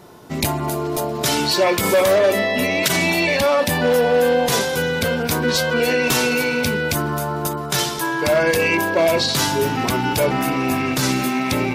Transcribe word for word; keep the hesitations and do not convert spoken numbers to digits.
Sa bandi ako display kay Pasko man lagi.